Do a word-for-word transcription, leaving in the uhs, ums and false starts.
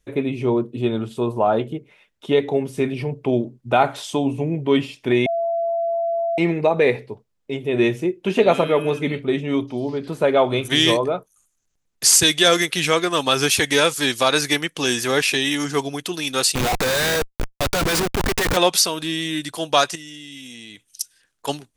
aquele jogo gênero Souls-like, que é como se ele juntou Dark Souls um, dois, três em mundo aberto. Entendesse? Tu chegasse a ver algumas Hum, gameplays no YouTube, tu segue alguém que vi, joga. segui alguém que joga não, mas eu cheguei a ver várias gameplays. Eu achei o jogo muito lindo, assim, até, até mesmo porque tem aquela opção de, de combate, como